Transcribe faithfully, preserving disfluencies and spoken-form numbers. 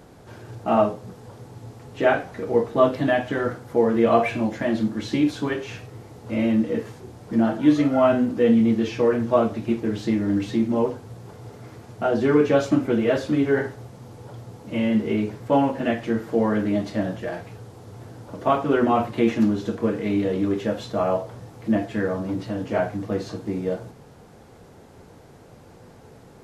uh, jack or plug connector for the optional transmit receive switch, and if you're not using one, then you need the shorting plug to keep the receiver in receive mode. Uh, zero adjustment for the S meter, and a phono connector for the antenna jack. A popular modification was to put a, a U H F style connector on the antenna jack in place of the uh,